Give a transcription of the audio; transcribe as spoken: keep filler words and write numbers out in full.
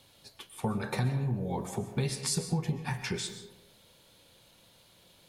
for an Academy Award for Best Supporting Actress.